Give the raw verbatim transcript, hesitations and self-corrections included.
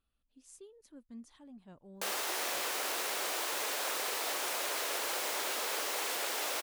He seemed to have been telling her all...